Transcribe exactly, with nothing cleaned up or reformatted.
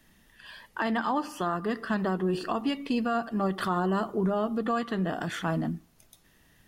Eine Aussage kann dadurch objektiver, neutraler oder bedeutender erscheinen.